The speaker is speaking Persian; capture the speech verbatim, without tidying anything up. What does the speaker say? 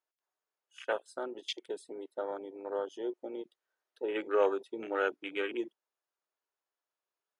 شخصاً به چه کسی می‌توانید مراجعه کنید تا یک رابطه مربیگری